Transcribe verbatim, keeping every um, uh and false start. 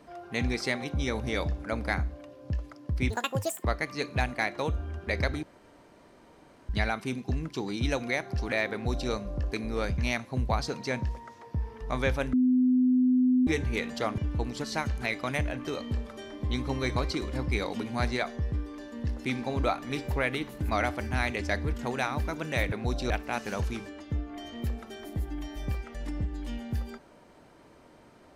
nên người xem ít nhiều hiểu, đồng cảm. Phim và cách dựng đan cài tốt để các bí nhà làm phim cũng chú ý lồng ghép chủ đề về môi trường, tình người, anh em không quá sượng chân. Còn về phần viên hiện tròn không xuất sắc hay có nét ấn tượng nhưng không gây khó chịu theo kiểu bình hoa di động. Phim có một đoạn mid credit mở ra phần hai để giải quyết thấu đáo các vấn đề về môi trường đặt ra từ đầu phim.